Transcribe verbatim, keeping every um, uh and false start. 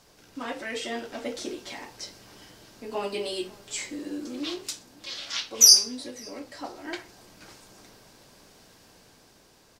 my version of a kitty cat. You're going to need two balloons of your color.